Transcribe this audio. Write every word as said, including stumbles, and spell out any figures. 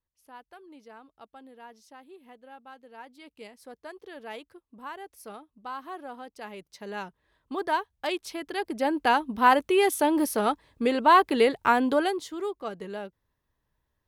सातम निजाम अपन राजशाही हैदराबाद राज्यकेँ स्वतन्त्र राखि भारतसँ बाहर रहय चाहैत छलाह मुदा एहि क्षेत्रक जनता भारतीय सङ्घसँ मिलबाक लेल आन्दोलन शुरू कऽ देलक।